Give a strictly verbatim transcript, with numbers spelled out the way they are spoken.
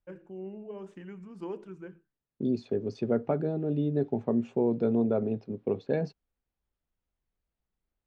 com o auxílio dos outros, né? Isso, aí você vai pagando ali, né, conforme for dando andamento no processo,